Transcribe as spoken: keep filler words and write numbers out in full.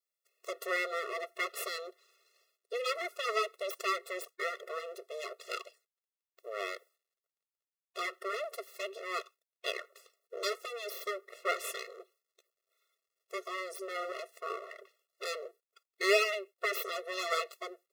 the drama or the friction, you never feel like those characters aren't going to be okay. Or they're going to figure it out. Nothing is so pressing that there is no way forward. And I personally really liked the